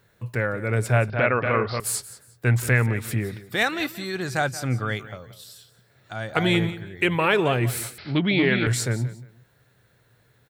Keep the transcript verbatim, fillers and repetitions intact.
there that has had better hosts than Family Feud. Family Feud has had some great hosts. I, I, I mean, agree. in my life, Louis Anderson